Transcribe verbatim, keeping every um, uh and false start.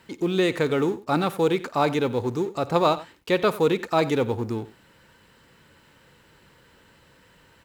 ಈ ಉಲ್ಲೇಖಗಳು ಅನಫೊರಿಕ್ ಆಗಿರಬಹುದು ಅಥವಾ ಕೆಟಫೊರಿಕ್ ಆಗಿರಬಹುದು.